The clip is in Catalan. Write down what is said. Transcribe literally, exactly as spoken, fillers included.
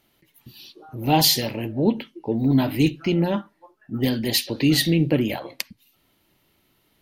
Va ser rebut com una víctima del despotisme imperial.